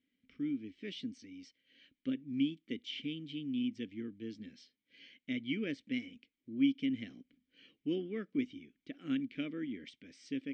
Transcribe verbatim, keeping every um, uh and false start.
improve efficiencies, but meet the changing needs of your business. At U S Bank, we can help. We'll work with you to uncover your specific